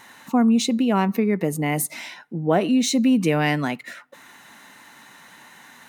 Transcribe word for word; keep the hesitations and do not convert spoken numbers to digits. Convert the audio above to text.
platform you should be on for your business, what you should be doing, like